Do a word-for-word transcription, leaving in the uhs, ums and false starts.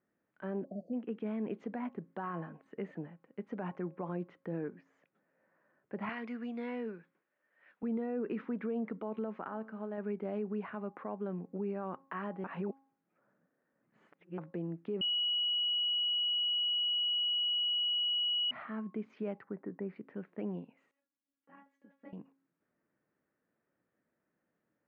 And I think, again, it's about the balance, isn't it? It's about the right dose. But how do we know? We know if we drink a bottle of alcohol every day, we have a problem. We are adding. Have been given. Have this yet with the digital thingies. That's the thing.